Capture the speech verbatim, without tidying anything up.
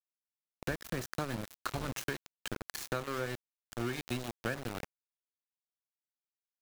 Vector is calling a common trick to accelerate three D rendering.